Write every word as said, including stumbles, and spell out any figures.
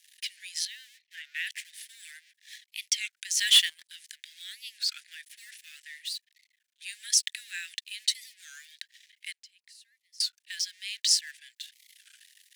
can resume my natural form and take possession of the belongings of my forefathers, you must go out into the world and take service as a maidservant.